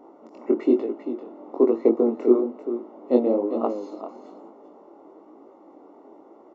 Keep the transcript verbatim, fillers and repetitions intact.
repeated, repeated. Good heaven to any of us.